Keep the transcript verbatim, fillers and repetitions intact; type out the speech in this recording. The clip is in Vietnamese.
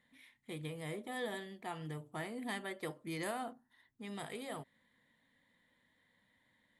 Thì chị nghĩ chắc lên tầm được khoảng hai ba chục gì đó. Nhưng mà ý là